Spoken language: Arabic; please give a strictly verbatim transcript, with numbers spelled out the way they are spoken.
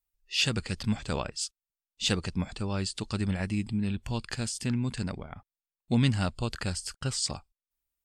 شبكة محتوايز. شبكة محتوايز تقدم العديد من البودكاست المتنوعة، ومنها بودكاست قصة.